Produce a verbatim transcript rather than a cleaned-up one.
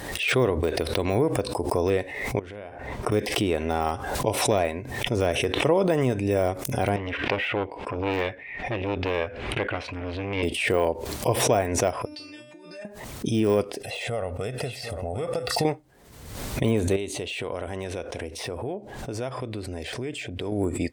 Що робити в тому випадку, коли вже квитки на офлайн захід продані для ранніх пташок, коли люди прекрасно розуміють, що офлайн заходу не буде? І от що робити в цьому випадку? Мені здається, що організатори цього заходу знайшли чудову відповідь.